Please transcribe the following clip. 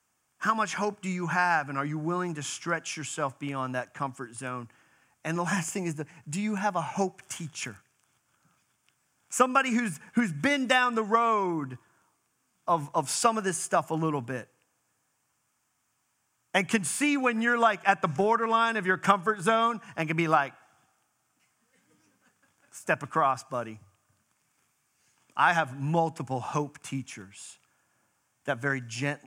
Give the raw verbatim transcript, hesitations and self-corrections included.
How much hope do you have, and are you willing to stretch yourself beyond that comfort zone? And the last thing is, the, do you have a hope teacher? Somebody who's, who's been down the road of, of some of this stuff a little bit and can see when you're like at the borderline of your comfort zone and can be like, step across, buddy. I have multiple hope teachers that very gently